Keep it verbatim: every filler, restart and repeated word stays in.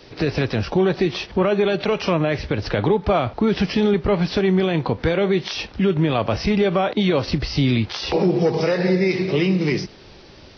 Sreten Škuletić uradila je tročlana ekspertska grupa koju su činili profesori Milenko Perović, Ljudmila Vasiljeva i Josip Silić. Upotrebljivih lingvista.